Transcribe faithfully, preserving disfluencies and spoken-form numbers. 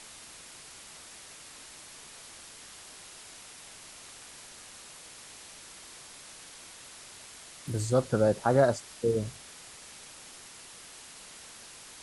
بالظبط، بقت حاجة أساسية.